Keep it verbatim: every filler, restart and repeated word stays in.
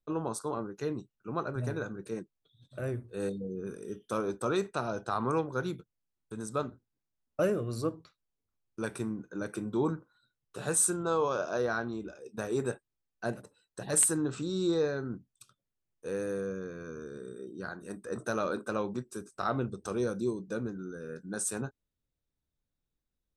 اللي هم اصلهم امريكاني، اللي هم الامريكان اه. الامريكان. ايوه. آه، الط- طريقه تع- تعاملهم غريبه بالنسبه لنا. ايوه بالظبط. لكن لكن دول تحس انه يعني لا، ده ايه ده؟ انت تحس ان في آه، يعني انت انت لو انت لو جيت تتعامل بالطريقه دي قدام ال- الناس هنا،